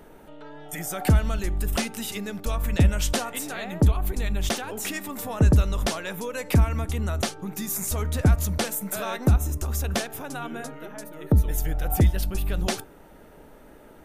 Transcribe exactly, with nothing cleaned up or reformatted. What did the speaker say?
Dieser Kalmar lebte friedlich in einem Dorf in einer Stadt. In einem Dorf in einer Stadt? Okay, von vorne dann nochmal, er wurde Kalmar genannt. Und diesen sollte er zum Besten tragen. Äh, das ist doch sein Rapper-Name. Es wird erzählt, er spricht kein Hoch...